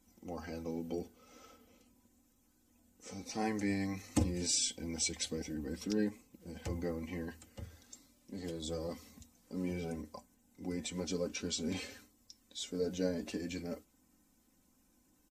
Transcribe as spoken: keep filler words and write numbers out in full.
more handleable. For the time being, he's in the six by three by three. He'll go in here because uh, I'm using way too much electricity just for that giant cage in that